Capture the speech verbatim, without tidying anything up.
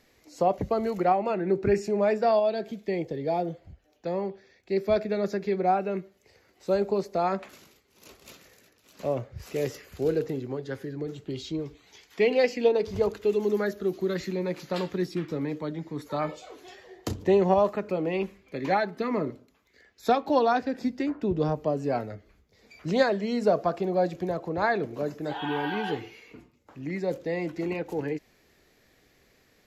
Só pipa mil grau, mano, no precinho mais da hora que tem, tá ligado? Então, quem for aqui da nossa quebrada, só encostar. Ó, esquece, folha, tem de monte, já fez um monte de peixinho. Tem a chilena aqui, que é o que todo mundo mais procura. A chilena aqui tá no precinho também, pode encostar. Tem roca também, tá ligado? Então, mano, só colar que aqui tem tudo, rapaziada. Linha lisa, pra quem não gosta de pinar com nylon, gosta de pinar com linha lisa. Lisa tem, tem linha corrente.